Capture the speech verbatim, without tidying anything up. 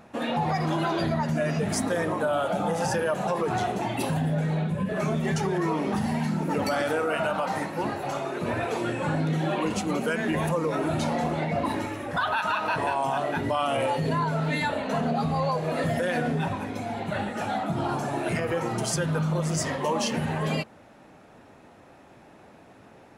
and extend uh, the necessary apology to the Wairere and Nama people, which will then be followed uh, by then having to set the process in motion.